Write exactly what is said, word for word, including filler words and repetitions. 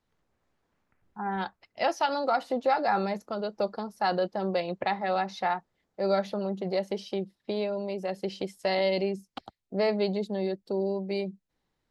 Ah, eu só não gosto de jogar, mas quando eu tô cansada também, para relaxar, eu gosto muito de assistir filmes, assistir séries, ver vídeos no YouTube.